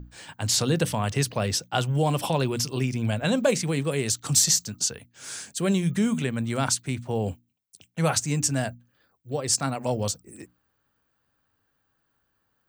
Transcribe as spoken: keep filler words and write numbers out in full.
and solidified his place as one of Hollywood's leading men. And then basically what you've got here is consistency. So when you Google him and you ask people, you ask the internet what his standout role was,